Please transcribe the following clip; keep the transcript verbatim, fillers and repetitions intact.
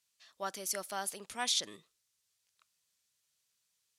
What is your first impression?